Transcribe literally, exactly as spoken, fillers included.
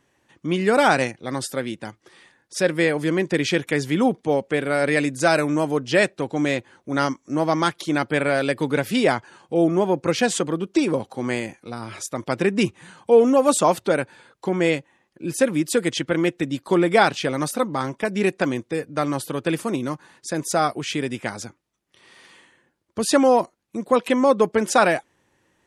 migliorare la nostra vita. Serve ovviamente ricerca e sviluppo per realizzare un nuovo oggetto come una nuova macchina per l'ecografia o un nuovo processo produttivo come la stampa tre D o un nuovo software come il servizio che ci permette di collegarci alla nostra banca direttamente dal nostro telefonino senza uscire di casa. Possiamo in qualche modo pensare